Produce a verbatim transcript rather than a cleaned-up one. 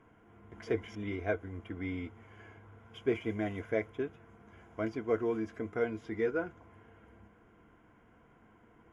exceptionally having to be specially manufactured. Once you've got all these components together,